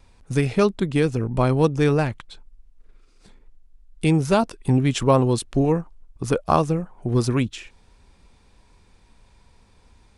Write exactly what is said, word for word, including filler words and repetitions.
They held together by what they lacked. In that in which one was poor, the other was rich.